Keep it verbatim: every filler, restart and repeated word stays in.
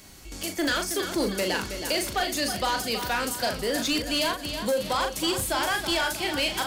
इतना सुकून मिला, इस पर जिस बात ने फैंस का दिल जीत लिया वो बात थी सारा की आखिर में